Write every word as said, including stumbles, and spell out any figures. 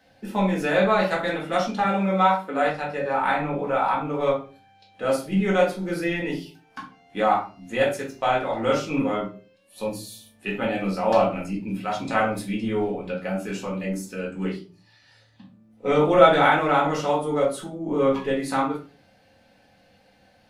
Von mir selber, ich habe ja eine Flaschenteilung gemacht, vielleicht hat ja der eine oder andere das Video dazu gesehen. Ich ja, werde es jetzt bald auch löschen, weil sonst wird man ja nur sauer. Man sieht ein Flaschenteilungsvideo und das Ganze ist schon längst äh, durch. Äh, oder der eine oder andere schaut sogar zu, äh, der die Samples